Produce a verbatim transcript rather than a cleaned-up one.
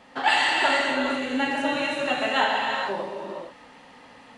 楽しみますけど、なんかそういう姿がこう